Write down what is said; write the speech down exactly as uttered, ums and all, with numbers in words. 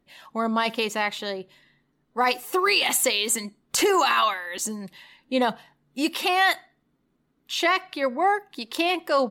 Or in my case, actually write three essays in two hours. And, you know, you can't check your work. You can't go